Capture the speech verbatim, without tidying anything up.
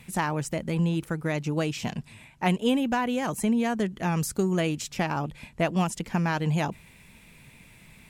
hours that they need for graduation. And anybody else, any other um, school-age child that wants to come out and help.